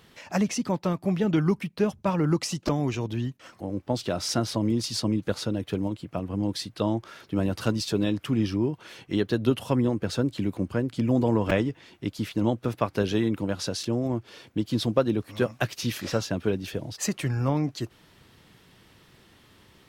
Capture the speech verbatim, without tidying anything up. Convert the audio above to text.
Alexis Quentin, combien de locuteurs parlent l'occitan aujourd'hui ? On pense qu'il y a cinq cent mille, six cent mille personnes actuellement qui parlent vraiment occitan d'une manière traditionnelle tous les jours. Et il y a peut-être deux à trois millions de personnes qui le comprennent, qui l'ont dans l'oreille et qui finalement peuvent partager une conversation, mais qui ne sont pas des locuteurs actifs. Et ça, c'est un peu la différence. C'est une langue qui est